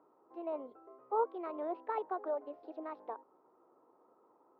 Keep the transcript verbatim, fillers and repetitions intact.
地面に大きなニュース改革を実施しました。